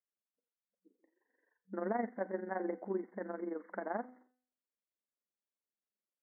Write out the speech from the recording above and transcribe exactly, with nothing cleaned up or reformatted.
Nola esaten da leku izen hori euskaraz?